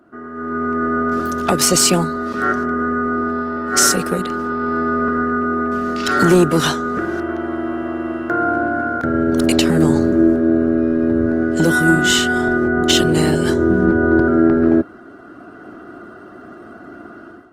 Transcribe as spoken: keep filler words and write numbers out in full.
Obsession. Sacred. Libre. Eternal. Le Rouge. Chanel.